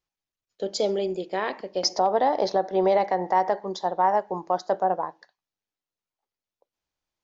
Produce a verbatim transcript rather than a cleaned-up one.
Tot sembla indicar que aquesta obra és la primera cantata conservada composta per Bach.